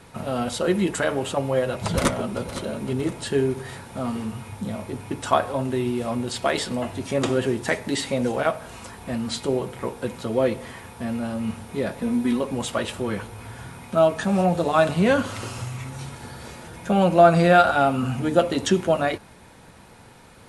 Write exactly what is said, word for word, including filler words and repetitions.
Uh, so if you travel somewhere that uh, that uh, you need to, um, you know, it, it tight on the on the space, and you can virtually take this handle out and store it away, and um, yeah, it will be a lot more space for you. Now come along the line here. Come along the line here. Um, we got the two point eight.